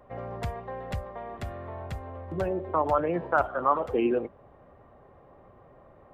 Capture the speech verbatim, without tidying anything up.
این سامانه ثبت نام پیدا